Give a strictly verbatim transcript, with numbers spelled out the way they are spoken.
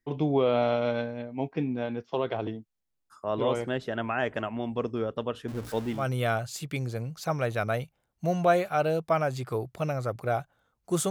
برضو آه، ممكن نتفرج عليه. ايه خلاص رأيك؟ ماشي، انا معاك. انا عموما برضو يعتبر شبه فاضي. मानिया शिपिंजों सामलायजानाय मुम्बाइ आरो पाणाजीखौ फोनांजाबग्रा गुसुं